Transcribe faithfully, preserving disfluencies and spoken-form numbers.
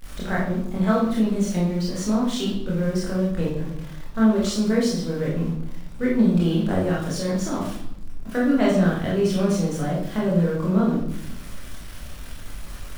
department and held between his fingers a small sheet of rose-colored paper, on which some verses were written, written indeed by the officer himself. For who has not, at least once in his life, had a lyrical moment?